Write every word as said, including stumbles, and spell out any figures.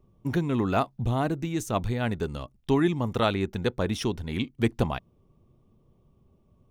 അംഗങ്ങളുള്ള ഭാരതീയ സഭയാണിതെന്ന് തൊഴിൽ മന്ത്രാലയത്തിന്റെ പരിശോധനയിൽ വ്യക്തമായി